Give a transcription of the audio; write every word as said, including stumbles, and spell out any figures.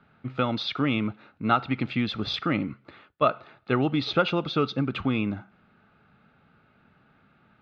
film Scream, not to be confused with Scream. But there will be special episodes in between